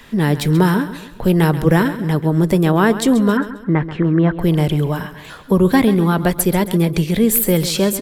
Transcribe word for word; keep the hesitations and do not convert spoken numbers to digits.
na Jumaa kwina mbura naguo muthenya wa Juma na Kiumia kwina riũa. Ũrugarĩ nĩ wambatĩra nginya degrees Celsius